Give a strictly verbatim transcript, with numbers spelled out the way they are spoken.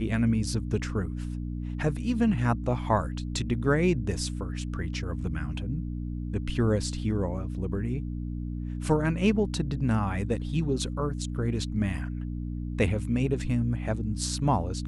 the enemies of the truth, have even had the heart to degrade this first preacher of the mountain, the purest hero of liberty. For unable to deny that he was earth's greatest man, they have made of him heaven's smallest